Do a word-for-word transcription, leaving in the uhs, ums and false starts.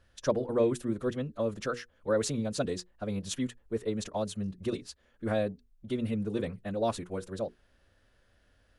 Trouble arose through the clergyman of the church where I was singing on Sundays, having a dispute with a Mister Osmond Gillies, who had given him the living, and a lawsuit was the result.